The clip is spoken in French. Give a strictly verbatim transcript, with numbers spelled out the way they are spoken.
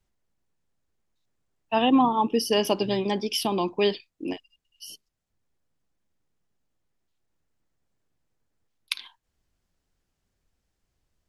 Carrément, en plus, euh, ça devient une addiction, donc oui.